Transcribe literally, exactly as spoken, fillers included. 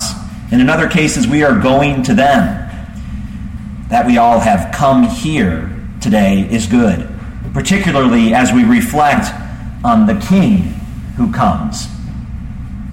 And in other cases, we are going to them. That we all have come here today is good, particularly as we reflect on the King who comes.